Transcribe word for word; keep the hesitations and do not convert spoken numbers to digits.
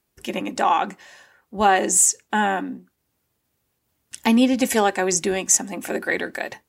getting a dog was um, I needed to feel like I was doing something for the greater good.